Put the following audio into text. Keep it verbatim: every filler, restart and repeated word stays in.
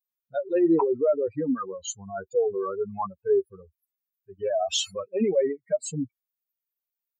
That lady was rather humorless when I told her I didn't want to pay for the, the gas. But anyway, got some